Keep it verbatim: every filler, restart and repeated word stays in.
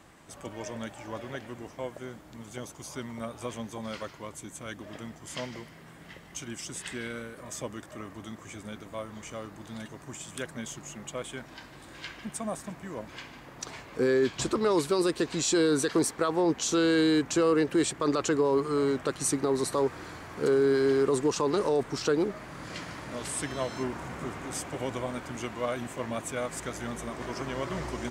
Podłożono jakiś ładunek wybuchowy, w związku z tym zarządzono ewakuację całego budynku sądu, czyli wszystkie osoby, które w budynku się znajdowały, musiały budynek opuścić w jak najszybszym czasie. I co nastąpiło? Czy to miało związek jakiś z jakąś sprawą, czy, czy orientuje się Pan, dlaczego taki sygnał został rozgłoszony o opuszczeniu? No, sygnał był spowodowany tym, że była informacja wskazująca na podłożenie ładunku.